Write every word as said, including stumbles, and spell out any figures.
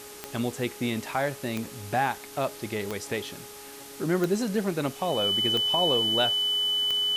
and we'll take the entire thing back up to Gateway Station. Remember, this is different than Apollo because Apollo left